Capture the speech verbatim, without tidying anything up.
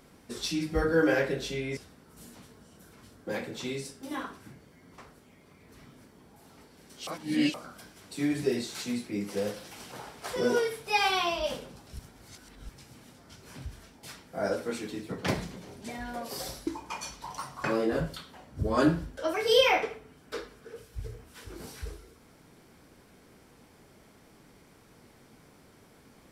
Cheeseburger, mac and cheese. Mac and cheese? No. Cheese. Tuesday's cheese pizza. Tuesday! Alright, let's brush your teeth real quick. No. Elena, one. Over here!